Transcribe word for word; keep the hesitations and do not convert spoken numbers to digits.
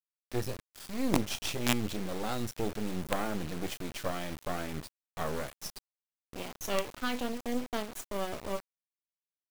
there's a huge change in the landscape and environment in which we try and find our rest. Yeah, so hi Jonathan, thanks for